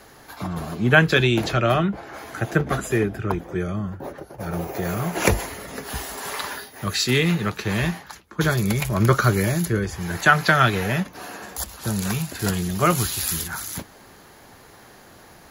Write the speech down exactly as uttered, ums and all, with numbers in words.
어, 이 단짜리처럼 같은 박스에 들어있고요. 열어볼게요. 역시 이렇게 포장이 완벽하게 되어 있습니다. 짱짱하게 포장이 되어 있는 걸 볼 수 있습니다.